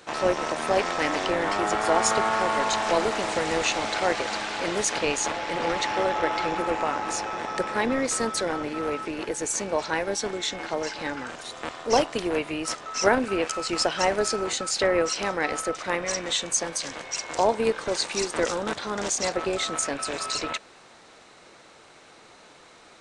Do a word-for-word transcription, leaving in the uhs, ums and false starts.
Employed with a flight plan that guarantees exhaustive coverage while looking for a no-shot target, in this case, an orange-colored rectangular box. The primary sensor on the U A V is a single high-resolution color camera. Like the U A Vs, ground vehicles use a high-resolution stereo camera as their primary mission sensor. All vehicles fuse their own autonomous navigation sensors to determine